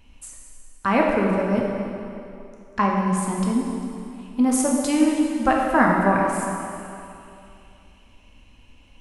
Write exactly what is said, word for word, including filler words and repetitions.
I approve of it, Irene assented, in a subdued but firm voice.